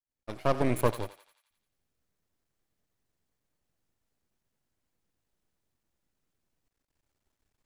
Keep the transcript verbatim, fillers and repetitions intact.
الحوار ده من فترة.